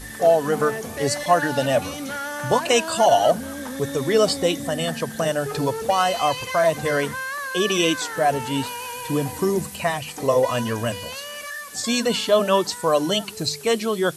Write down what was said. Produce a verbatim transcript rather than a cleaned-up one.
Fall River is harder than ever. Book a call with the Real Estate Financial Planner to apply our proprietary eighty-eight strategies to improve cash flow on your rentals. See the show notes for a link to schedule your